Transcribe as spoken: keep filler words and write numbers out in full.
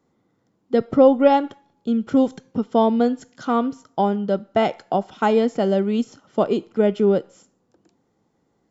the programmed improved performance comes on the back of higher salaries for it graduates